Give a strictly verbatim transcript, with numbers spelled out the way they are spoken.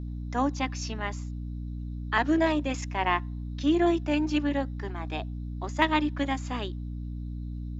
到着します。危ないですから、黄色い点字ブロックまでお下がりください。